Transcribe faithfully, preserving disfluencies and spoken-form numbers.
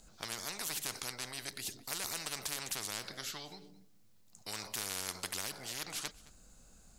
haben im Angesicht der Pandemie wirklich alle anderen Themen zur Seite geschoben und äh, begleiten jeden Schritt